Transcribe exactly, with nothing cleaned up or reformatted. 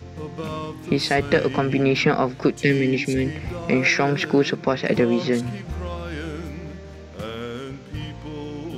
He cited a combination of good time management and strong school support as the reason.